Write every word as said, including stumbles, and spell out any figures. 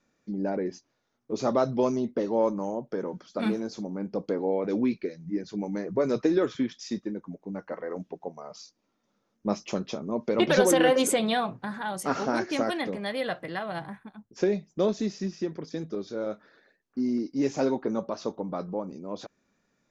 similares. O sea, Bad Bunny pegó, ¿no? Pero pues también mm. en su momento pegó The Weeknd y en su momento... Bueno, Taylor Swift sí tiene como que una carrera un poco más, más choncha, ¿no? Pero, sí, pues, pero se, se rediseñó. Ajá, o sea, Ajá, hubo un tiempo exacto. en el que nadie la pelaba. Ajá. Sí, no, sí, sí, cien por ciento. O sea, y, y es algo que no pasó con Bad Bunny, ¿no? O sea,